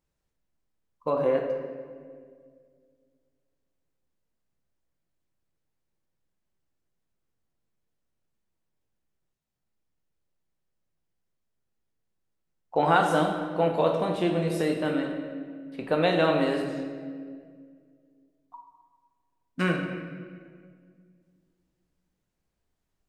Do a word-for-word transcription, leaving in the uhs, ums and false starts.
Correto. Com razão. Concordo contigo nisso aí também. Fica melhor mesmo. Hum,